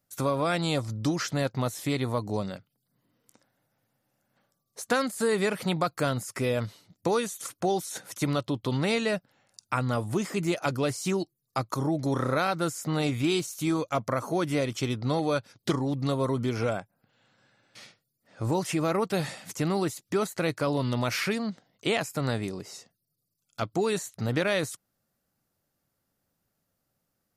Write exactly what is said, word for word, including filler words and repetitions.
Повествование в душной атмосфере вагона. Станция Верхнебаканская. Поезд вполз в темноту туннеля, а на выходе огласил округу радостной вестью о проходе очередного трудного рубежа. В Волчьи ворота втянулась пестрая колонна машин и остановилась. А поезд, набирая скорость,